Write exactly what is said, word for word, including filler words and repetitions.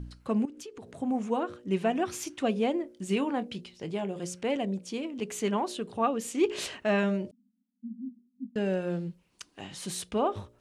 comme outil pour promouvoir les valeurs citoyennes et olympiques, c'est-à-dire le respect, l'amitié, l'excellence, je crois aussi. Euh, euh, ce sport